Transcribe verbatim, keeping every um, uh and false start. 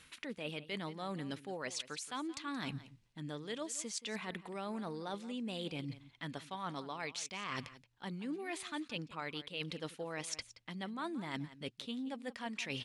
After they had been alone in the forest for some time, and the little sister had grown a lovely maiden, and the fawn a large stag, a numerous hunting party came to the forest, and among them the king of the country.